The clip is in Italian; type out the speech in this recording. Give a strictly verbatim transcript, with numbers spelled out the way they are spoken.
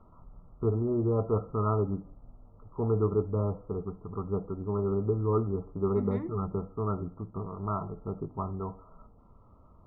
per mia idea personale di come dovrebbe essere questo progetto, di come dovrebbe svolgersi, dovrebbe mm-hmm. essere una persona del tutto normale, cioè che quando